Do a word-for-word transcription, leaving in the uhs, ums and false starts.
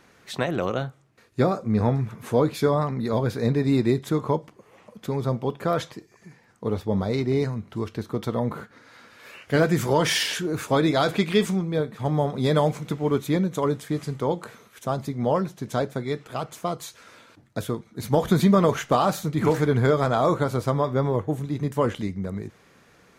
Schnell, oder? Ja, wir haben voriges Jahr am Jahresende die Idee zu gehabt, zu unserem Podcast. Oder das war meine Idee und du hast das Gott sei Dank relativ rasch freudig aufgegriffen und wir haben am Jänner angefangen zu produzieren, jetzt alle vierzehn Tage, zwanzig Mal, die Zeit vergeht ratzfatz. Also es macht uns immer noch Spaß und ich hoffe den Hörern auch, also sagen wir, werden wir hoffentlich nicht falsch liegen damit.